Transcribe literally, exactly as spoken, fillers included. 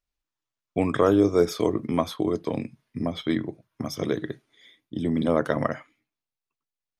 Un rayo de sol más juguetón, más vivo, más alegre, ilumina la cámara.